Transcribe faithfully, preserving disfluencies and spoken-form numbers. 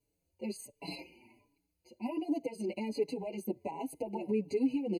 there's, I don't know that there's an answer to what is the best, but what we do here in the